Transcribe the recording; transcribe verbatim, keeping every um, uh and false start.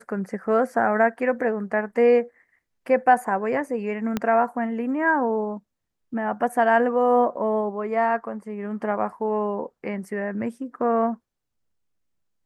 consejos. Ahora quiero preguntarte, ¿qué pasa? ¿Voy a seguir en un trabajo en línea o me va a pasar algo o voy a conseguir un trabajo en Ciudad de México?